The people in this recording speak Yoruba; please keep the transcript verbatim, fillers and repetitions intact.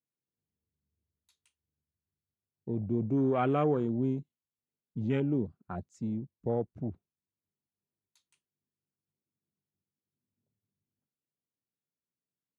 Òdòdó aláwọ̀ ewé, yẹ́lò àti pọ́pù.